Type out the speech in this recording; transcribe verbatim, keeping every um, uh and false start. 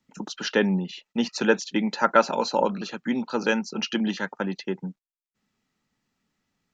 wuchs beständig, nicht zuletzt wegen Tuckers außerordentlicher Bühnenpräsenz und stimmlicher Qualitäten.